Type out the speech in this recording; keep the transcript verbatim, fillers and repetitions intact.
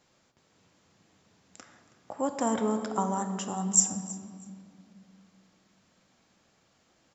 кот орет алан джонсон